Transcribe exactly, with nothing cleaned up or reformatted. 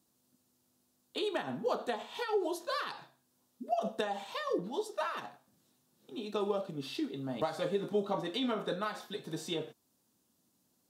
E-man, what the hell was that? What the hell was that? You need to go work on your shooting, mate. Right, so here the ball comes in. E-man with the nice flick to the C M.